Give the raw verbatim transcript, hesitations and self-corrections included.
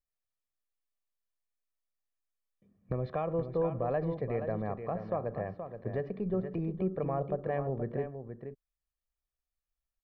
नमस्कार दोस्तों, बालाजी स्टडी अड्डा में आपका स्वागत है। तो जैसे कि जो टीईटी प्रमाण पत्र हैं वो वितरित